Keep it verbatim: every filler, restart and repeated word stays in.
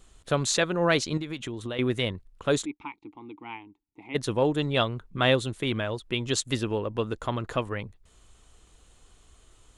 Some seven or eight individuals lay within, closely packed upon the ground, the heads of old and young, males and females, being just visible above the common covering.